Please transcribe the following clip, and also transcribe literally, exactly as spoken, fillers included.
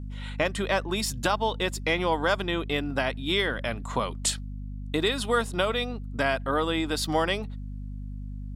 and to at least double its annual revenue in that year, end quote. It is worth noting that early this morning,